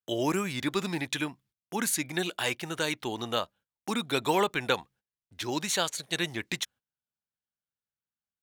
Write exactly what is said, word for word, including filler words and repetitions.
ഓരോ ഇരുപത് മിനിറ്റിലും ഒരു സിഗ്നൽ അയക്കുന്നതായി തോന്നുന്ന ഒരു ഖഗോളപിണ്ഡം ജ്യോതിശാസ്ത്രജ്ഞരെ ഞെട്ടിച്ചു.